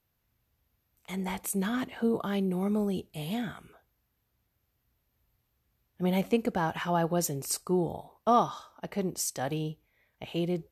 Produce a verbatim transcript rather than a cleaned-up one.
And that's not who I normally am. I mean, I think about how I was in school. Oh, I couldn't study. I hated